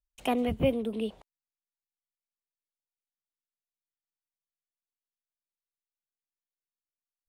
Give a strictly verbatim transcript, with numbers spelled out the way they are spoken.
Scan पे फेंक दूंगी।